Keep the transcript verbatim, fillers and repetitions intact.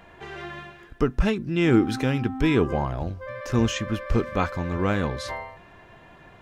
But Pape knew it was going to be a while till she was put back on the rails.